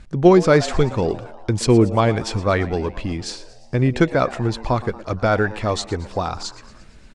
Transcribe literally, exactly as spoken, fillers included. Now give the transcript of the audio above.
The boy's eyes twinkled, and so would mine at so valuable a piece, and he took out from his pocket a battered cowskin flask.